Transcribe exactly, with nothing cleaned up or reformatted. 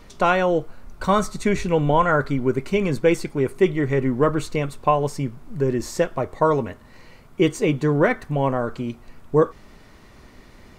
style constitutional monarchy where the king is basically a figurehead who rubber stamps policy that is set by Parliament. It's a direct monarchy where